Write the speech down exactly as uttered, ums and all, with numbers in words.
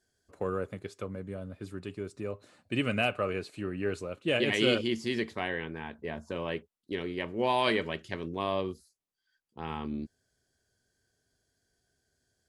Porter, I think, is still maybe on his ridiculous deal, but even that probably has fewer years left. Yeah, yeah, it's he, a, he's he's expiring on that. Yeah, so like you know, you have Wall, you have like Kevin Love, um,